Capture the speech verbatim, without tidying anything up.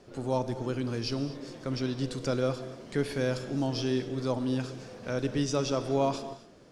Pouvoir découvrir une région, comme je l'ai dit tout à l'heure, que faire, où manger, où dormir, euh, les paysages à voir.